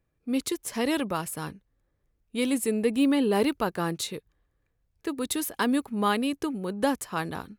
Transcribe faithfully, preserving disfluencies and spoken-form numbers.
مےٚ چھ ژھریر باسان ییٚلہ زندگی مےٚ لرِ پكان چھِ تہٕ بہٕ چھس امیُک معنے تہٕ مدعا ژھانڈان۔